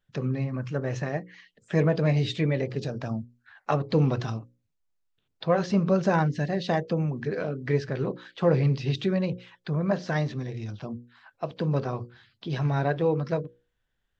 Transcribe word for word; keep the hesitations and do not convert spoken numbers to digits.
तुमने मतलब ऐसा है, फिर मैं तुम्हें हिस्ट्री में लेके चलता हूँ. अब तुम बताओ. थोड़ा सिंपल सा आंसर है, शायद तुम ग्रेस कर लो. छोड़ो, हिस्ट्री में नहीं, तुम्हें मैं साइंस में लेके चलता हूँ. अब तुम बताओ कि हमारा जो मतलब